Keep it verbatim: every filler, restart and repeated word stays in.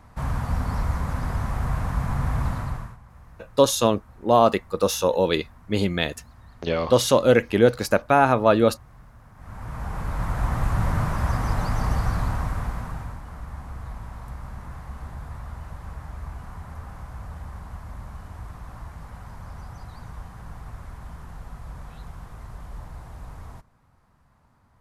Tossa on laatikko, tossa on ovi, mihin meet? Joo. Tossa on örkki, lyötkö sitä päähän vai juosta?